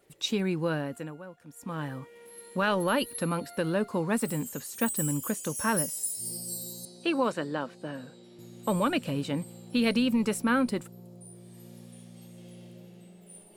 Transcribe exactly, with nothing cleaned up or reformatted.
cheery words and a welcome smile, well liked amongst the local residents of Streatham and Crystal Palace. He was a love, though. On one occasion, he had even dismounted